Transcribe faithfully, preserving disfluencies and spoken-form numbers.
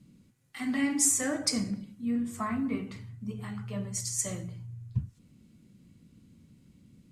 And I'm certain you'll find it, the alchemist said.